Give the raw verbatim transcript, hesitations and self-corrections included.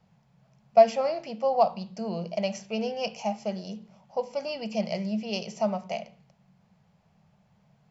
By showing people what we do and explaining it carefully, hopefully we can alleviate some of that